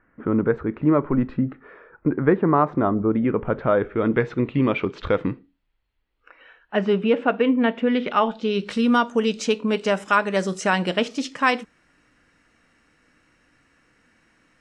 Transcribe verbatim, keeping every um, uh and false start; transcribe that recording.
für eine bessere Klimapolitik? Und welche Maßnahmen würde Ihre Partei für einen besseren Klimaschutz treffen? Also wir verbinden natürlich auch die Klimapolitik mit der Frage der sozialen Gerechtigkeit.